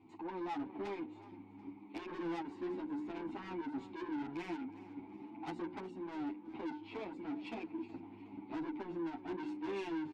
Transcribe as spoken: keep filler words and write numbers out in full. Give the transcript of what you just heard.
scoring a lot of points and getting a lot of assists at the same time is a skill in the game. As a person that plays chess, not checkers, as a person that understands